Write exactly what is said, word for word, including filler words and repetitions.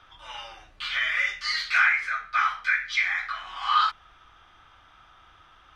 Okay, this guy's about to jack off.